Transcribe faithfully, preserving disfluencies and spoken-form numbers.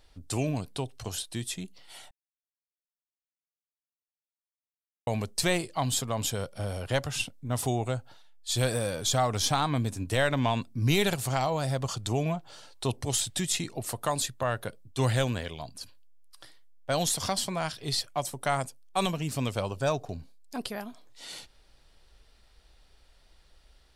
dwongen tot prostitutie. Er komen twee Amsterdamse uh, rappers naar voren. Ze uh, zouden samen met een derde man meerdere vrouwen hebben gedwongen tot prostitutie op vakantieparken door heel Nederland. Bij ons te gast vandaag is advocaat Annemarie van der Velde. Welkom. Dankjewel.